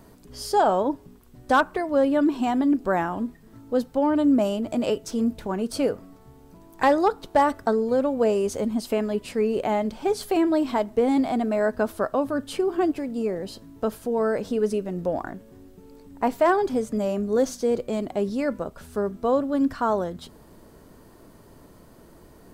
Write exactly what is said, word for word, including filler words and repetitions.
So, Doctor William Hammond Brown was born in Maine in eighteen twenty-two. I looked back a little ways in his family tree, and his family had been in America for over two hundred years before he was even born. I found his name listed in a yearbook for Bowdoin College